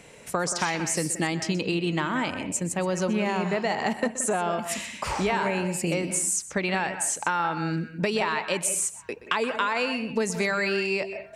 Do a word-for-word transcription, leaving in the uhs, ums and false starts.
First time since nineteen eighty-nine, since I was a wee yeah. baby. So it's crazy. Yeah, it's pretty nuts. Um, but yeah, it's, I, I was very